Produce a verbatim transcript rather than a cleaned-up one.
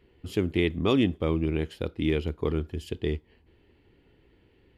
seventy-eight million pounds in the next thirty years, according to City.